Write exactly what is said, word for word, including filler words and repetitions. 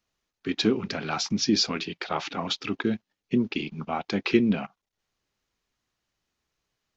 Bitte unterlassen Sie solche Kraftausdrücke in Gegenwart der Kinder.